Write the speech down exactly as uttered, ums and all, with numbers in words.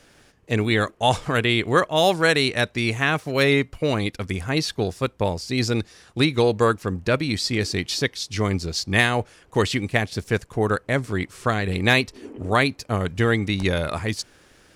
And we are already, we're already at the halfway point of the high school football season. Lee Goldberg from W C S H six joins us now. Of course, you can catch the fifth quarter every Friday night, right uh, during the uh, high school.